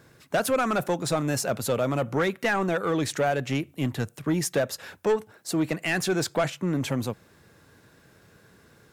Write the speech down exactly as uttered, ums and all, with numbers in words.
That's what I'm going to focus on in this episode. I'm going to break down their early strategy into three steps, both so we can answer this question in terms of